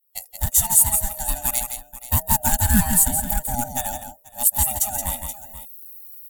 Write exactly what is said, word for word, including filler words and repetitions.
దక్షిణ సరిహద్దు వెంబడి పెద్ద గోదావరి సముద్రపు ఒడ్డున విస్తరించి ఉండేది.